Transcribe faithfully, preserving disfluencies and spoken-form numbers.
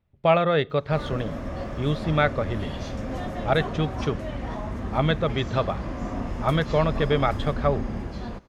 ଗୋପାଳର ଏକଥା ଶୁଣି ପିଉସୀ ମା କହିଲେ, ଆରେ ଚୁପ୍ ଚୁପ୍, ଆମେ ତ ବିଧବା, ଆମେ କ'ଣ କେବେ ମାଛ ଖାଉ?